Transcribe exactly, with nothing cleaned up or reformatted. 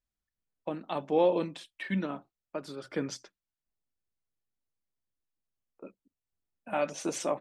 von Arbor und Thyna, falls du das kennst. Ja, das ist auch